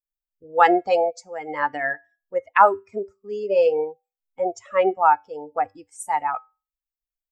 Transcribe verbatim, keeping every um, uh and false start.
one thing to another without completing and time blocking what you've set out